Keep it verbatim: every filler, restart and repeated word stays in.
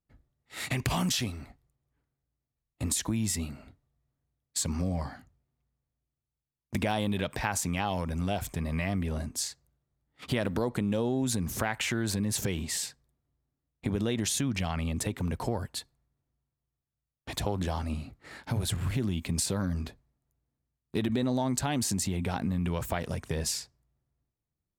and punching and squeezing some more. The guy ended up passing out and left in an ambulance. He had a broken nose and fractures in his face. He would later sue Johnny and take him to court. I told Johnny I was really concerned. It had been a long time since he had gotten into a fight like this.